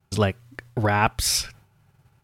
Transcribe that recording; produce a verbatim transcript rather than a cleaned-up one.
like raps